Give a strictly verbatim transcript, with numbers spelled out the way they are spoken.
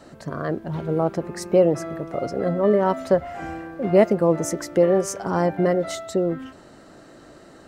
Time. I have a lot of experience in composing, and only after getting all this experience I've managed to